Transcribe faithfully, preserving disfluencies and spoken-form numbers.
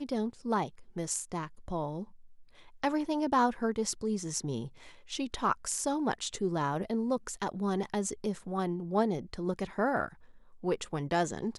I don't like Miss Stackpole. Everything about her displeases me. She talks so much too loud and looks at one as if one wanted to look at her, which one doesn't.